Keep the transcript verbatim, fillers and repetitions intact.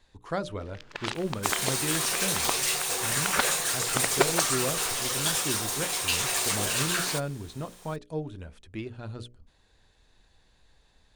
Crasweller was almost my dearest friend, and as he slowly grew up, it was a matter of regret to me that my only son was not quite old enough to be her husband.